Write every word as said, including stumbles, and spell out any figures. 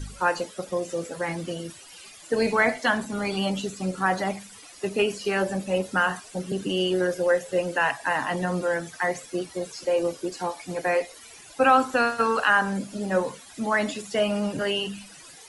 project proposals around these. So we've worked on some really interesting projects, the face shields and face masks and P P E resourcing that uh, a number of our speakers today will be talking about. But also, um, you know, more interestingly,